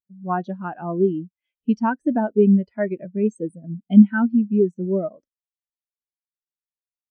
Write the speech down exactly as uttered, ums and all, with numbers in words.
Wajahat Ali, he talks about being the target of racism and how he views the world.